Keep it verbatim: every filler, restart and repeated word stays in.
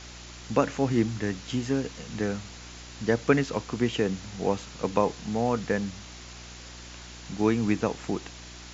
but for him the the Japanese Occupation was about more than going without food